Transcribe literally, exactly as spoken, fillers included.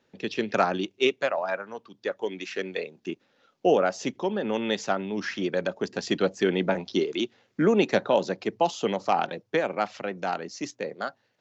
centrali, e però erano tutti accondiscendenti. Ora, siccome non ne sanno uscire da questa situazione i banchieri, l'unica cosa che possono fare per raffreddare il sistema